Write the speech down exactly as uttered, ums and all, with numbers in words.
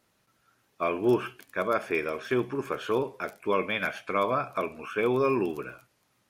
El bust que va fer del seu professor actualment es troba al Museu del Louvre.